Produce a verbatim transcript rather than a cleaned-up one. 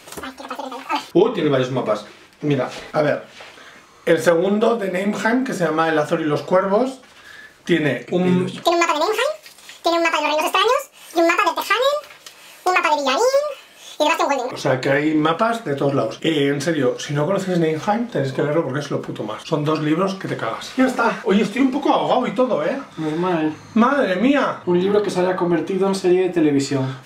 Uy, tiene varios mapas. Mira, a ver. El segundo de Nameheim, que se llama El Azor y los Cuervos, tiene un... Tiene un mapa de Nameheim, tiene un mapa de los reinos extraños, y un mapa de Tejanen, un mapa de Villarín, y de Bastienwölden. O sea que hay mapas de todos lados. Eh, en serio, si no conoces Nameheim, tenéis que leerlo porque es lo puto más. Son dos libros que te cagas. Ya está. Oye, estoy un poco ahogado y todo, ¿eh? Normal. Madre mía. Un libro que se haya convertido en serie de televisión.